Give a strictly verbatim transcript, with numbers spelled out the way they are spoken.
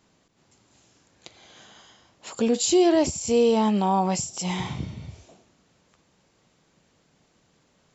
включи россия новости